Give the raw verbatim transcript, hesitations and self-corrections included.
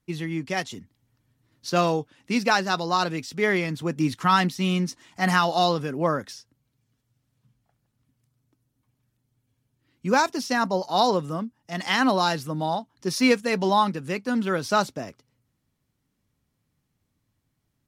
are you catching? So these guys have a lot of experience with these crime scenes and how all of it works. You have to sample all of them and analyze them all to see if they belong to victims or a suspect.